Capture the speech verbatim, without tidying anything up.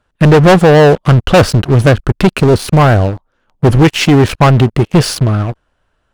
and above all unpleasant was that particular smile with which she responded to his smile.